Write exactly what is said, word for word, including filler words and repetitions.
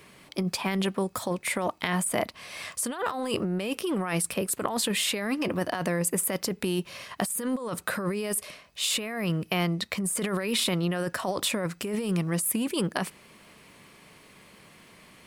intangible cultural asset. So not only making rice cakes, but also sharing it with others is said to be a symbol of Korea's sharing and consideration, you know, the culture of giving and receiving of